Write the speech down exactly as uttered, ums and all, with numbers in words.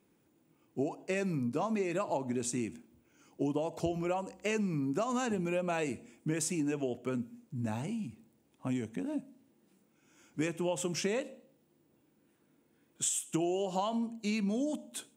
og enda mer aggressiv. Og da kommer han enda nærmere meg med sine våpen. Nei, han gjør ikke det. Vet du hva som skjer? Stå ham imot,